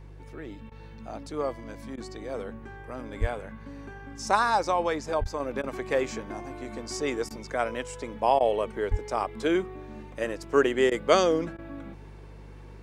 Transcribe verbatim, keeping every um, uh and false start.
three, uh, two of them have fused together, grown together. Size always helps on identification. I think you can see this one's got an interesting ball up here at the top too, and it's pretty big bone.